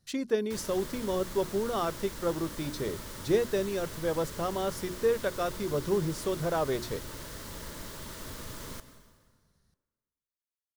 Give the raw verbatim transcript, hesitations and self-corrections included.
કૃષિ તેની સૌથી મહત્ત્વપૂર્ણ આર્થિક પ્રવૃત્તિ છે, જે તેની અર્થવ્યવસ્થામાં સિત્તેર ટકાથી વધુ હિસ્સો ધરાવે છે.